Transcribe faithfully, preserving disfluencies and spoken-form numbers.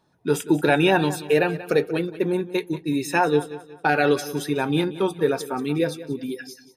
Los ucranianos eran frecuentemente utilizados para los fusilamientos de las familias judías.